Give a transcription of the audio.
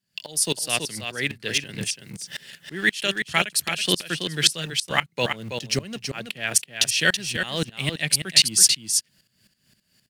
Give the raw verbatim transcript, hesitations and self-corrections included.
also saw also some saw great, some additions. great additions. We reached out we to product specialist for Timbersled, Brock Bowen, to join the podcast to share his knowledge and expertise